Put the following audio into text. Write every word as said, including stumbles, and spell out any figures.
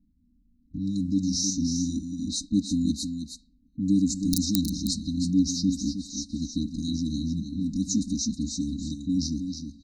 Не будешь испытывать горечь принижения, если ты не будешь чувствовать, что такое принижение, не предчувствуешь это все, не кружи.